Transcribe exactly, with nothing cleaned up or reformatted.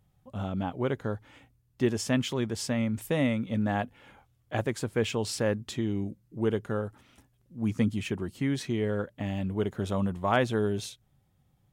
uh, Matt Whitaker, did essentially the same thing in that ethics officials said to Whitaker, we think you should recuse here, and Whitaker's own advisors